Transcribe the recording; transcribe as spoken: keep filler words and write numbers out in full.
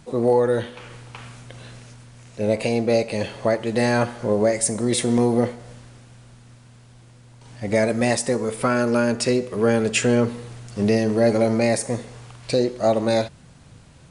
The water. Then I came back and wiped it down with wax and grease remover. I got it masked up with fine line tape around the trim, and then regular masking tape, auto mask.